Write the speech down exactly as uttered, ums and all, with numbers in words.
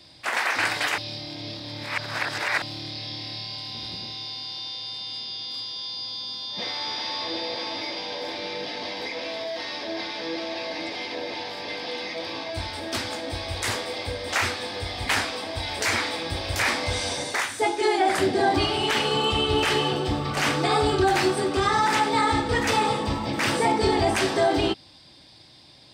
何も見つからなくて桜ストーリー